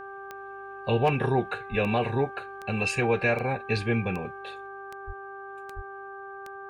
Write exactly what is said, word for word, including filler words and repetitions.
El bon ruc i el mal ruc en la seua terra és ben venut.